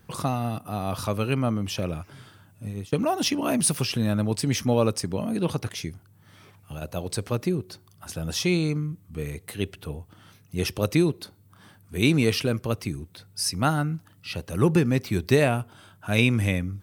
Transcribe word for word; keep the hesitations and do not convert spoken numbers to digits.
החברים מהממשלה, שהם לא אנשים רעים בסופו של עניין, הם רוצים לשמור על הציבור, הם יגידו לך, תקשיב, הרי אתה רוצה פרטיות, אז לאנשים בקריפטו יש פרטיות, ואם יש להם פרטיות, סימן שאתה לא באמת יודע האם הם